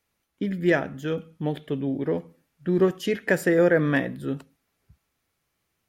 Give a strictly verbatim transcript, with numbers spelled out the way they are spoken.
Il viaggio, molto duro, durò circa sei ore e mezzo.